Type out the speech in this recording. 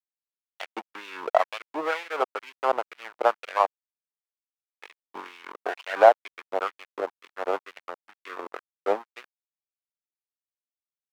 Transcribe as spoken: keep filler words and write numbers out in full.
Y a partir de ahora los periodistas van a tener un gran trabajo. Y ojalá que desarrolle el desarrollo de la noticia de los docentes